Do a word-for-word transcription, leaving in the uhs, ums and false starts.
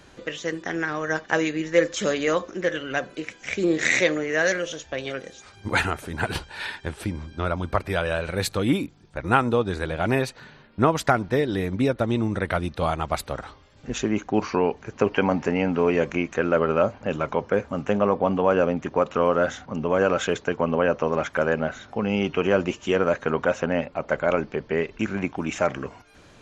Presentan ahora a vivir del chollo, de la ingenuidad de los españoles. Bueno, al final, en fin, no era muy partidaria del resto. Y Fernando, desde Leganés, no obstante, le envía también un recadito a Ana Pastor. Ese discurso que está usted manteniendo hoy aquí, que es la verdad, en la COPE, manténgalo cuando vaya veinticuatro horas, cuando vaya a La Sexta y cuando vaya a todas las cadenas, con un editorial de izquierdas que lo que hacen es atacar al P P y ridiculizarlo.